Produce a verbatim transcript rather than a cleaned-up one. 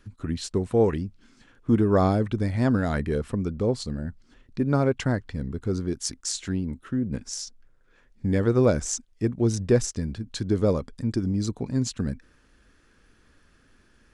Cristofori, who derived the hammer idea from the dulcimer, did not attract him because of its extreme crudeness. Nevertheless, it was destined to develop into the musical instrument